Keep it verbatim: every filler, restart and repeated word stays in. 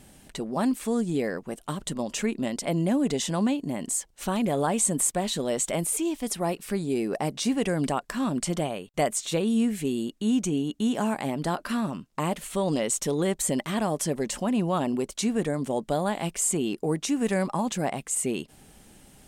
to one full year with optimal treatment and no additional maintenance. Find a licensed specialist and see if it's right for you at Juvederm dot com today. That's J U V E D E R M dot com. Add fullness to lips in adults over twenty-one with Juvederm Volbella X C or Juvederm Ultra X C.